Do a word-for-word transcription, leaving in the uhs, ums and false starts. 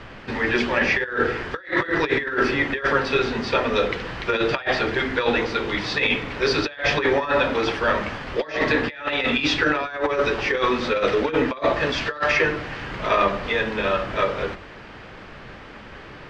And we just want to share very quickly here a few differences in some of the, the types of hoop buildings that we've seen. This is actually one that was from Washington County in eastern Iowa that shows uh, the wooden bunk construction uh, in uh, a, a